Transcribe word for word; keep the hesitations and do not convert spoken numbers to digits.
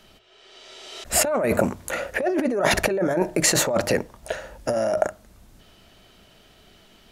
السلام عليكم. في هذا الفيديو راح اتكلم عن اكسسوارتين. آه